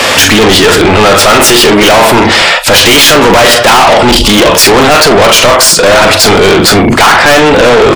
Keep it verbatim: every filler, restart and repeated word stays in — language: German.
Spiele nicht erst in hundertzwanzig irgendwie laufen, verstehe ich schon, wobei ich da auch nicht die Option hatte. Watch Dogs äh, habe ich zum, äh, zum gar keinen äh,